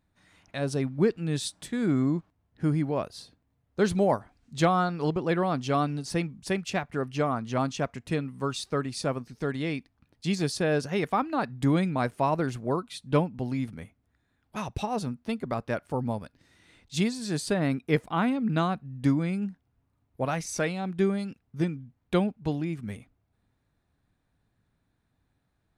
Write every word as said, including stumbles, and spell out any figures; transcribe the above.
as a witness to who he was. There's more. John, a little bit later on, John, same same chapter of John, John chapter ten, verse thirty-seven through thirty-eight, Jesus says, hey, if I'm not doing my Father's works, don't believe me. Wow, pause and think about that for a moment. Jesus is saying, if I am not doing what I say I'm doing, then don't believe me.